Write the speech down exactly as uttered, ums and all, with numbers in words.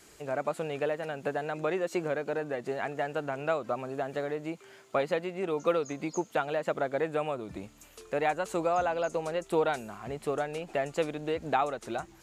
घरापासून निघाल्याच्या नंतर त्यांना बरीच अशी घरं करत जायचे आणि त्यांचा धंदा होता, म्हणजे त्यांच्याकडे जी पैशाची जी रोकड होती ती खूप चांगल्या अशा प्रकारे जमत होती। तर याचा सुगावा लागला तो म्हणजे चोरांना, आणि चोरांनी त्यांच्या विरुद्ध एक डाव रचला।